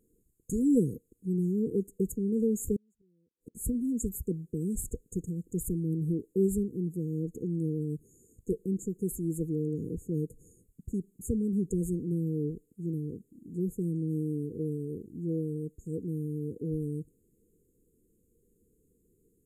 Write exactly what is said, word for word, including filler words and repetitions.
do it. You know, it's, it's one of those things where sometimes it's the best to talk to someone who isn't involved in your, the intricacies of your life. Like, pe- someone who doesn't know, you know, your family or your partner or